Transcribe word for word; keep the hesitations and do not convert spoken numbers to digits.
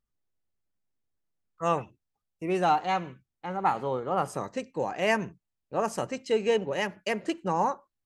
Không, thì bây giờ em em đã bảo rồi, đó là sở thích của em, đó là sở thích chơi game của em em thích nó,